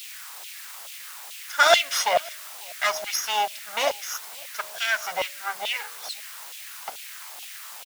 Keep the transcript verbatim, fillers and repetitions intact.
Time Shift has received mixed to positive reviews.